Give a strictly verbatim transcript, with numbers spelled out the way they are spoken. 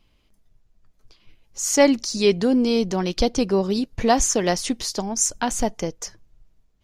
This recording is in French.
Celle qui est donnée dans les catégories place la substance à sa tête.